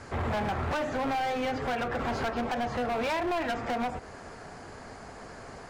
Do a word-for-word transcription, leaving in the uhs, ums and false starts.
Bueno, pues uno de ellos fue lo que pasó aquí en Palacio de Gobierno y los temas